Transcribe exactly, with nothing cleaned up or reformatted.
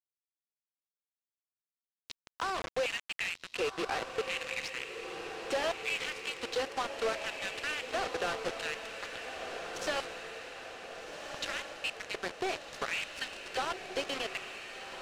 Oh, wait, I think I, okay, I think I know what you're saying. Does it has to be the Jeff wants to have no time? No, the dog has time. So, trying to be different things, right? So, dog digging in the